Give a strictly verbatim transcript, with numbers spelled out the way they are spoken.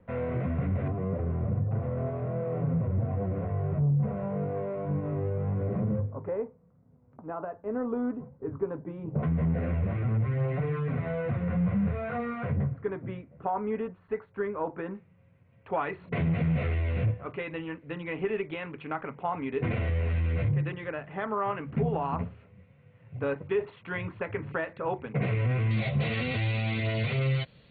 Okay? Now that interlude is going to be, it's going to be palm muted, sixth string open, twice. Okay, then you're, then you're going to hit it again, but you're not going to palm mute it. Okay, then you're going to hammer on and pull off the fifth string, second fret to open.